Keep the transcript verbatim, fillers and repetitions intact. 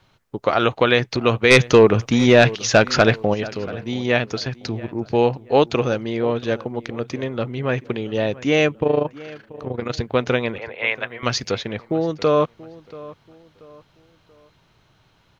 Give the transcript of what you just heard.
a los cuales tú los ves todos los días, quizás sales con ellos todos los días, entonces tus grupos, otros de amigos, ya como que no tienen la misma disponibilidad de tiempo, como que no se encuentran en, en- en las mismas situaciones juntos.